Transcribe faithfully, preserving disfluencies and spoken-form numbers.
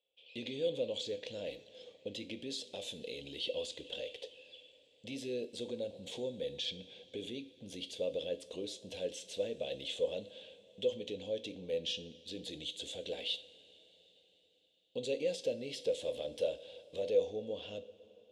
Ihr Gehirn war noch sehr klein und die Gebiss affenähnlich ausgeprägt. Diese sogenannten Vormenschen bewegten sich zwar bereits größtenteils zweibeinig voran, doch mit den heutigen Menschen sind sie nicht zu vergleichen. Unser erster nächster Verwandter war der Homo habilis.